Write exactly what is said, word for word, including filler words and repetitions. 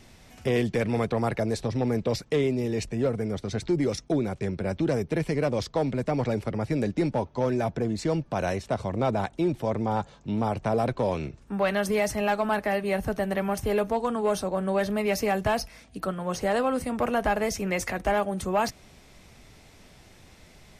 El termómetro marca en estos momentos en el exterior de nuestros estudios una temperatura de trece grados. Completamos la información del tiempo con la previsión para esta jornada, informa Marta Alarcón. Buenos días. En la comarca del Bierzo tendremos cielo poco nuboso con nubes medias y altas y con nubosidad de evolución por la tarde sin descartar algún chubasco.